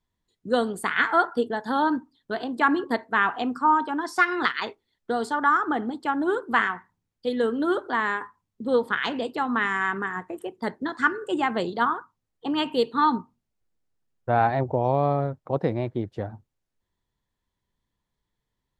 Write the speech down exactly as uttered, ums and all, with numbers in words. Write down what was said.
Gừng, sả, ớt thiệt là thơm. Rồi em cho miếng thịt vào, em kho cho nó săn lại, rồi sau đó mình mới cho nước vào. Thì lượng nước là vừa phải để cho mà mà cái cái thịt nó thấm cái gia vị đó. Em nghe kịp không? Dạ em có có thể nghe kịp chưa?